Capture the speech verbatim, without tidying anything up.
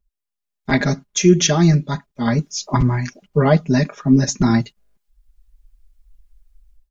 I got two giant bug bites on my right leg from last night.